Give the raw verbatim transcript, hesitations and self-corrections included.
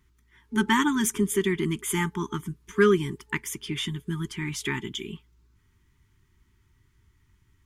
The battle is considered an example of brilliant execution of military strategy.